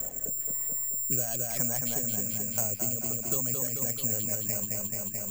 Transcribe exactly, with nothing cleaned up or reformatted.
that, that connection, connection uh, being able to still make that connection and